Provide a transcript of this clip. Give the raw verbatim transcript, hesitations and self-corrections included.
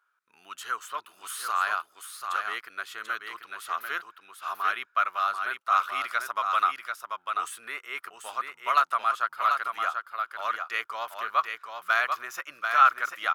مجھے اس وقت غصہ آیا جب ایک نشے میں دھت مسافر ہماری پرواز میں تاخیر کا سبب بنا. اس نے ایک بہت بڑا تماشا کھڑا کر دیا اور ٹیک آف کے وقت بیٹھنے سے انکار کر دیا.